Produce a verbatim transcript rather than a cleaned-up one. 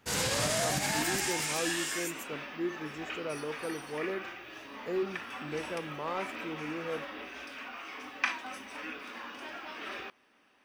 complete and how you can complete register a local wallet in MetaMask. You have